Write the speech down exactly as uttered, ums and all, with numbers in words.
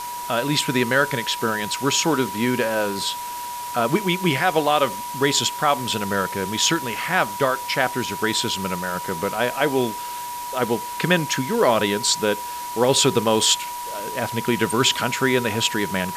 uh, at least with the American experience, we're sort of viewed as, uh, we, we, we have a lot of racist problems in America, and we certainly have dark chapters of racism in America, but I, I will I will commend to your audience that we're also the most uh, ethnically diverse country in the history of mankind.